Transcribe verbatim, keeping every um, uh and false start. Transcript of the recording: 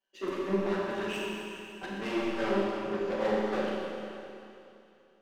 Chicken and fish, and being filled with the whole plate.